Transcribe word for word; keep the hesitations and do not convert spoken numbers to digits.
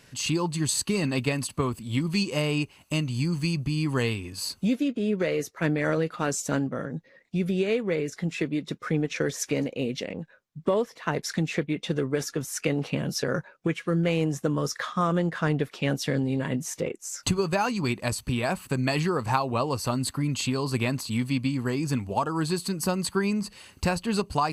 Shields your skin against both U V A and U V B rays. U V B rays primarily cause sunburn. U V A rays contribute to premature skin aging. Both types contribute to the risk of skin cancer, which remains the most common kind of cancer in the United States. To evaluate S P F, the measure of how well a sunscreen shields against U V B rays and water-resistant sunscreens, testers apply